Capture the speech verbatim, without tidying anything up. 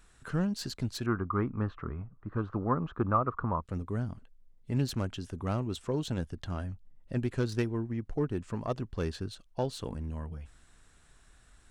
Occurrence is considered a great mystery because the worms could not have come up from the ground, inasmuch as the ground was frozen at the time, and because they were reported from other places also in Norway.